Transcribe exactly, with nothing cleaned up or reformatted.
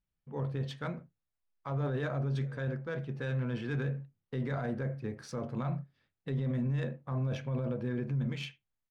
Bu ortaya çıkan ada veya adacık Evet. kayalıklar ki terminolojide de Ege Aydak diye kısaltılan egemenliği anlaşmalarla devredilmemiş